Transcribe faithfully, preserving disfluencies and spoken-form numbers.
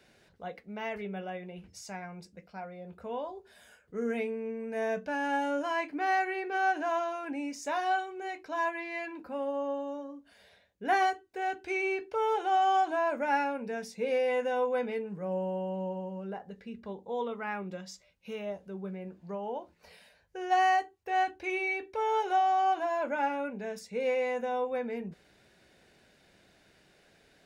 like Mary Maloney, sound the clarion call. Ring the bell like Mary Maloney, sound the clarion call. Let the people all around us hear the women roar. Let the people all around us hear the women roar. Let the people all around us hear the women roar.